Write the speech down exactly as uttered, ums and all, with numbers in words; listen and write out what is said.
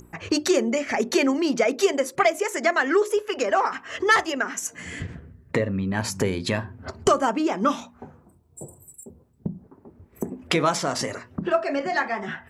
Y quien deja, y quien humilla, y quien desprecia se llama Lucy Figueroa. Nadie más. ¿Terminaste ya? Todavía no. ¿Qué vas a hacer? Lo que me dé la gana.